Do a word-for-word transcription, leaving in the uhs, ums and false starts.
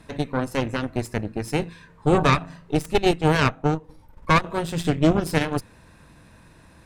कि कौन सा एग्जाम किस तरीके से होगा। इसके लिए जो है आपको कौन कौन से शेड्यूल्स हैं